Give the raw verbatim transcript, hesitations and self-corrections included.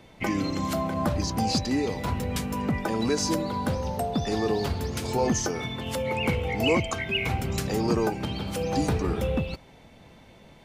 do is be still and listen a little closer. Look a little deeper.